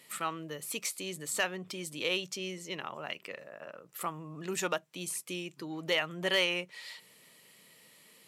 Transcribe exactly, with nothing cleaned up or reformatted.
from the sixties, the seventies, the eighties, you know, like uh, from Lucio Battisti to De André.